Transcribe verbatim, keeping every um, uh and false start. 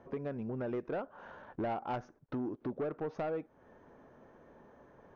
tenga ninguna letra, la, tu, tu cuerpo sabe